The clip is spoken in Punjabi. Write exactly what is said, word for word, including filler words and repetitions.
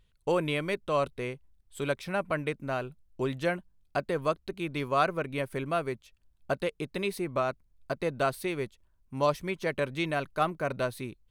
ਉਹ ਨਿਯਮਿਤ ਤੌਰ 'ਤੇ ਸੁਲਕਸ਼ਨਾ ਪੰਡਿਤ ਨਾਲ 'ਉਲਝਣ' ਅਤੇ 'ਵਕਤ ਕੀ ਦੀਵਾਰ' ਵਰਗੀਆਂ ਫਿਲਮਾਂ ਵਿੱਚ ਅਤੇ 'ਇਤਨੀ ਸੀ ਬਾਤ' ਅਤੇ 'ਦਾਸੀ' ਵਿੱਚ ਮੌਸ਼ਮੀ ਚੈਟਰਜੀ ਨਾਲ ਕੰਮ ਕਰਦਾ ਸੀ।